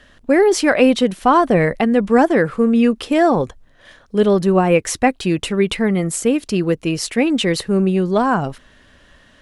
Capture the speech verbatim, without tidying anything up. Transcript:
Where is your aged father and the brother whom you killed? Little do I expect you to return in safety with these strangers whom you love."